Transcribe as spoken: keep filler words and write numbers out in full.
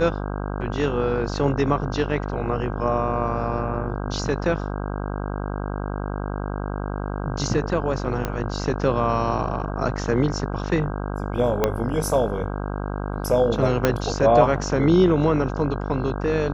Je veux dire, euh, si on démarre direct, on arrivera à dix-sept heures. dix-sept heures, ouais, si on arrive à dix-sept heures à, à Axamil, c'est parfait. C'est bien, ouais, vaut mieux ça en vrai. Comme ça, on si on arrive à dixsept heures à Axamil, au moins on a le temps de prendre l'hôtel.